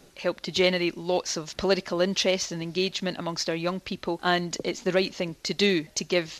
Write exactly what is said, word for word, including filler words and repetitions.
helped to generate lots of political interest and engagement amongst our young people, and it's the right thing to do to give